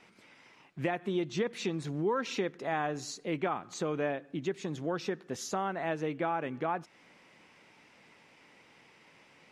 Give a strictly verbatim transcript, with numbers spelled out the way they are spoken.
that the Egyptians worshipped as a god. So the Egyptians worshipped the sun as a god, and God